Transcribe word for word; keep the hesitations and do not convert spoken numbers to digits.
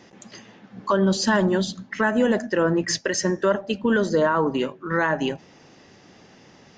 Con los años, Radio Electronics presentó artículos de audio, radio.